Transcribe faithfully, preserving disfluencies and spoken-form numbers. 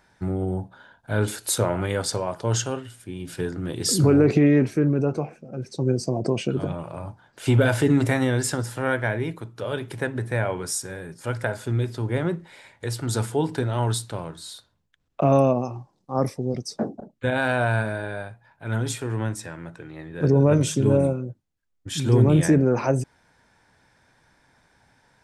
اسمه ألف وتسعمية وسبعتاشر، في فيلم بقول اسمه. لك ايه، الفيلم ده تحفة، ألف وتسعمية وسبعتاشر ده. اه اه في بقى فيلم تاني انا لسه متفرج عليه، كنت قاري الكتاب بتاعه بس آه، اتفرجت على الفيلم لقيته جامد. اسمه ذا فولت ان اور ستارز. اه، عارفه برضه. ده انا ماليش في الرومانسي عامة يعني، ده ده, ده الرومانسي مش لوني. ده، مش لوني الرومانسي يعني. الحزين.